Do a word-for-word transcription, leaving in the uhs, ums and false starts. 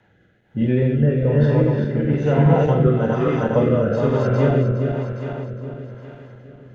Il est né dans son légèrement endommagé pendant la Seconde Guerre mondiale.